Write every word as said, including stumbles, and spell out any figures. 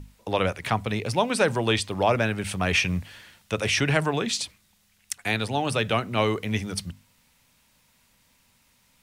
a lot about the company. As long as they've released the right amount of information that they should have released, and as long as they don't know anything that's